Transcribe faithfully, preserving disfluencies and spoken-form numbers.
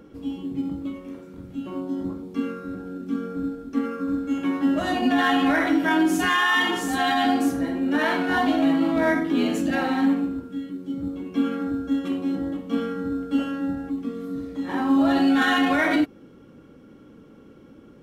When I'm working from sun to sun, spend my money when work is done.